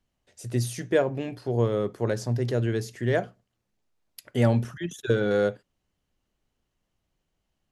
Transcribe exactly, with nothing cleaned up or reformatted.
C'était super bon pour, euh, pour la santé cardiovasculaire. Et en plus, euh,